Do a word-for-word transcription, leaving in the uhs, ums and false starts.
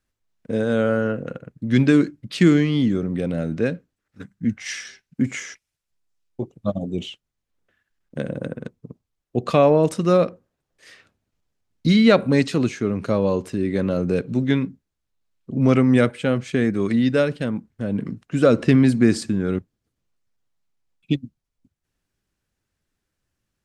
Ee, Günde iki öğün yiyorum genelde. Üç, üç çok nadir. Ee, O kahvaltıda iyi yapmaya çalışıyorum kahvaltıyı genelde. Bugün umarım yapacağım şey de o. İyi derken yani güzel temiz besleniyorum.